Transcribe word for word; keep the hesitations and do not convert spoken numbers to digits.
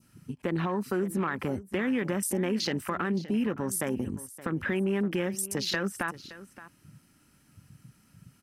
Then Whole Foods Market. They're your destination for unbeatable savings, from premium gifts to showstop.